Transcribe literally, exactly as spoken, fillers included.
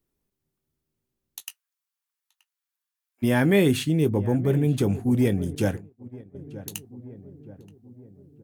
Niamey shi ne babban birnin jamhuriyar Nijar.